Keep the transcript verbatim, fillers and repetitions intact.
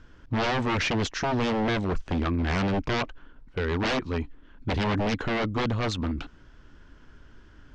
Moreover, she was truly in love with the young man, and thought, very rightly, that he would make her a good husband.